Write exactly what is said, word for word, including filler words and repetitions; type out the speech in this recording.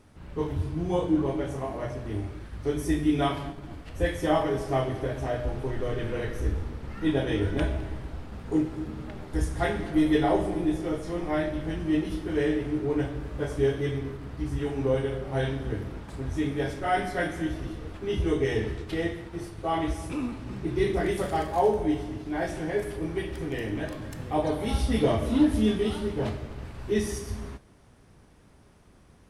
Wirklich nur über bessere Arbeitsbedingungen. Sonst sind die nach sechs Jahren, ist glaube ich der Zeitpunkt, wo die Leute wieder weg sind. In der Regel. Ne? Und das kann, wir, wir laufen in eine Situation rein, die können wir nicht bewältigen, ohne dass wir eben diese jungen Leute halten können. Und deswegen wäre es ganz, ganz wichtig, nicht nur Geld. Geld ist gar nicht in dem Tarifvertrag auch wichtig, nice to have und mitzunehmen. Ne? Aber wichtiger, viel, viel wichtiger ist